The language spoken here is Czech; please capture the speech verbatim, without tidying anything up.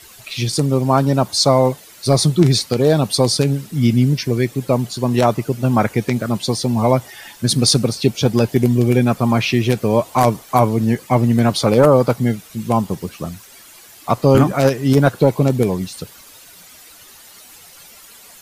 Takže jsem normálně napsal, vzal jsem tu historii a napsal jsem jiným člověku tam, co tam dělá tyko ten marketing a napsal jsem mu, hele, my jsme se prostě před lety domluvili na Tamaši, že to a, a, oni, a oni mi napsali, jo, jo, tak my vám to pošlem. A to no. A jinak to jako nebylo, víš co.